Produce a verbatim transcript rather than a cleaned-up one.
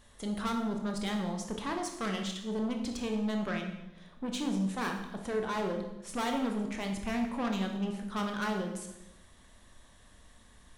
In common with most animals, the cat is furnished with a nictitating membrane, which is, in fact, a third eyelid, sliding over the transparent cornea beneath the common eyelids.